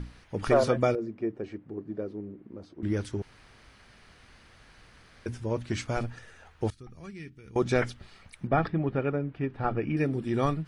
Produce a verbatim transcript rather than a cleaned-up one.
خب خیلی سال بعد از اینکه تشریف بردید از اون مسئولیت و اتفاقات کشور افتاد، آقای حجت برخی معتقدند که تغییر مدیران